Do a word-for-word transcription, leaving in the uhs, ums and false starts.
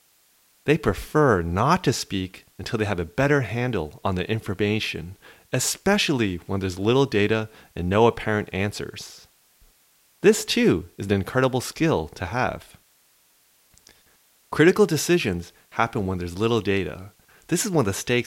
They prefer not to speak until they have a better handle on the information, especially when there's little data and no apparent answers. This too is an incredible skill to have. Critical decisions happen when there's little data. This is when the stakes